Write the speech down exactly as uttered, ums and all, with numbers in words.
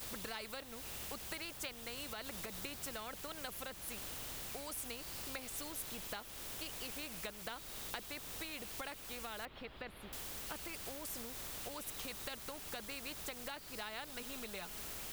Driver ਨੂੰ ਉੱਤਰੀ ਚੇਨਈ ਵੱਲ ਗੱਡੀ ਚਲਾਉਣ ਤੋਂ ਨਫ਼ਰਤ ਸੀ। ਉਸ ਨੇ ਮਹਿਸੂਸ ਕੀਤਾ ਕਿ ਇਹ ਗੰਦਾ ਅਤੇ ਭੀੜ ਭੜੱਕੇ ਵਾਲਾ ਖੇਤਰ ਸੀ ਅਤੇ ਉਸ ਨੂੰ ਉਸ ਖੇਤਰ ਤੋਂ ਕਦੇ ਵੀ ਚੰਗਾ ਕਿਰਾਇਆ ਨਹੀਂ ਮਿਲਿਆ।